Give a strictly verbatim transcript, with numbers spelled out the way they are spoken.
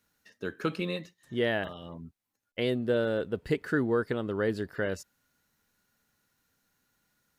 they're cooking it. Yeah. Um, and the the pit crew working on the Razor Crest